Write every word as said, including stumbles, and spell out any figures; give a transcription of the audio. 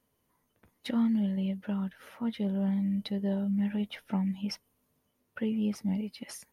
John Wiley brought four children to the marriage from his previous marriages.